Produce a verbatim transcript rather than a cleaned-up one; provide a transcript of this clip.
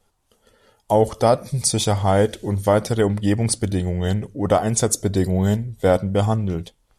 Auch Datensicherheit und weitere Umgebungsbedingungen oder Einsatzbedingungen werden behandelt.